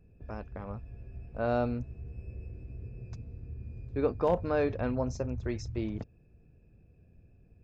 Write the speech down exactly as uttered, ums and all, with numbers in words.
Bad grammar. Um, we've got God mode and one seventy-three speed.